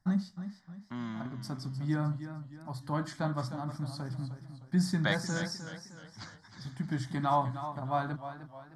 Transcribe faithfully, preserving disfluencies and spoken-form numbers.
nicht. Da gibt es halt so Bier aus Deutschland, was in Anführungszeichen ein bisschen besser ist. So typisch, genau. Da war halt